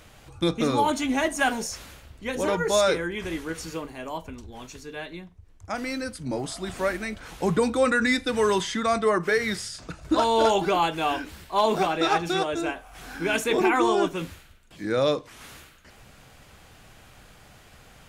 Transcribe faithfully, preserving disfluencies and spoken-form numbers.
He's launching heads at us. Yeah, does that ever scare you that he rips his own head off and launches it at you? I mean, it's mostly frightening. Oh, don't go underneath him or he'll shoot onto our base. Oh, God, no. Oh, God, yeah, I just realized that. We gotta stay what parallel with him. Yep.